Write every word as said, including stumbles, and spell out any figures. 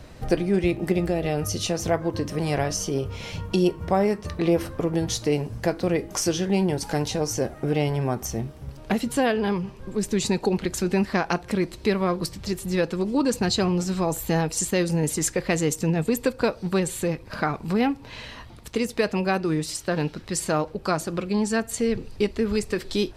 Юрий Григорян сейчас работает вне России, и поэт Лев Рубинштейн, который, к сожалению, скончался в реанимации. Официально выставочный комплекс ВДНХ открыт первого августа тысяча девятьсот тридцать девятого года. Сначала назывался Всесоюзная сельскохозяйственная выставка вэ эс ха вэ. В тысяча девятьсот тридцать пятом году Иосиф Сталин подписал указ об организации этой выставки.